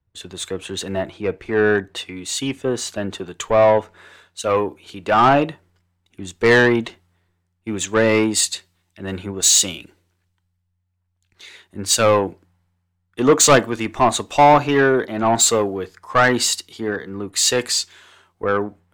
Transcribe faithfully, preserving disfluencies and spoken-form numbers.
to the scriptures, in that he appeared to Cephas, then to the twelve. So he died, he was buried, he was raised, and then he was seen. And so it looks like with the Apostle Paul here, and also with Christ here in Luke six, where